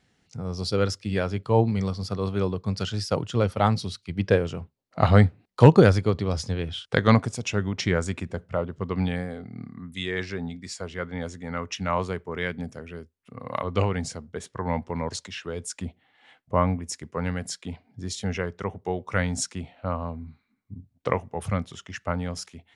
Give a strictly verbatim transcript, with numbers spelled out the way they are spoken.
zo severských jazykov. Minule som sa dozvedel dokonca, že si sa učil aj francúzsky. Vítaj, Jožo. Ahoj. Koľko jazykov ty vlastne vieš? Tak ono, keď sa človek učí jazyky, tak pravdepodobne vie, že nikdy sa žiaden jazyk nenaučí naozaj poriadne, takže, ale dohovorím sa bez problémov po norsky, švédsky, po anglicky, po nemecky. Zistím, že aj trochu po ukrajinsky, um, trochu po francúzsky, španielsky.